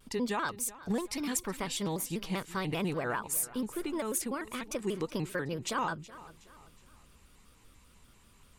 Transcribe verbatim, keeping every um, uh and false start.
to jobs. LinkedIn has professionals you can't find anywhere else, including those who aren't actively looking for a new job,